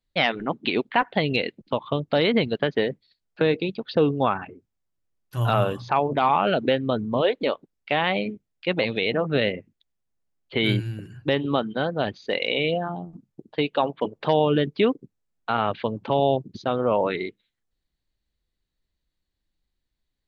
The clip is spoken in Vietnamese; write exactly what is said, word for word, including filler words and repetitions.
nhà mà nó kiểu cách hay nghệ thuật hơn tí thì người ta sẽ thuê kiến trúc sư ngoài. Ờ. Ờ, sau đó là bên mình mới nhận cái cái bản vẽ đó về, Ừ. thì bên mình đó là sẽ thi công phần thô lên trước. À, phần thô xong rồi